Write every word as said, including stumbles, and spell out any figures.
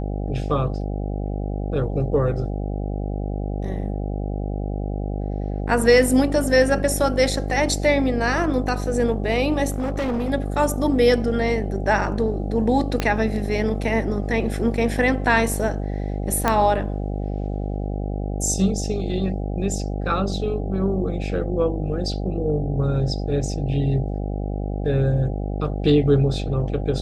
De fato. É, eu concordo. É. Às vezes, muitas vezes a pessoa deixa até de terminar, não tá fazendo bem, mas não termina por causa do medo, né? Do, da- do, do luto que ela vai viver, não quer, não tem, não quer enfrentar essa, essa hora. Sim, sim. E nesse caso eu enxergo algo mais como uma espécie de apego emocional que a pessoa